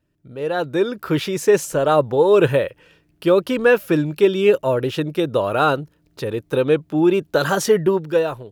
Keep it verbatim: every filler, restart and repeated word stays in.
मेरा दिल खुशी से सराबोर है क्योंकि मैं फ़िल्म के लिए ऑडिशन के दौरान चरित्र में पूरी तरह से डूब गया हूँ।